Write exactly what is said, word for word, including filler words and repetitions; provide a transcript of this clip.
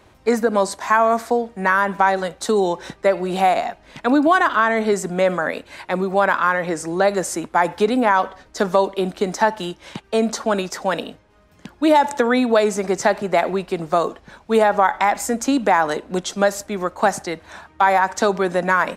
is the most powerful nonviolent tool that we have. And we want to honor his memory and we want to honor his legacy by getting out to vote in Kentucky in twenty twenty. We have three ways in Kentucky that we can vote. We have our absentee ballot, which must be requested by October the ninth.